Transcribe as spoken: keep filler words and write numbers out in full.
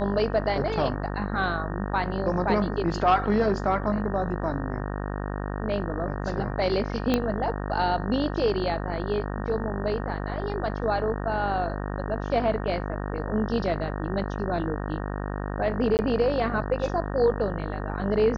मुंबई पता है ना। अच्छा। एक, हाँ पानी तो पानी के मतलब स्टार्ट हुई है, स्टार्ट होने के बाद ही पानी में? नहीं बाबा, अच्छा। मतलब पहले से ही, मतलब बीच एरिया था ये। जो मुंबई था ना, ये मछुआरों का मतलब शहर कह सकते हो, उनकी जगह थी मच्छी वालों की। पर धीरे धीरे यहाँ पे कैसा पोर्ट होने लगा, अंग्रेज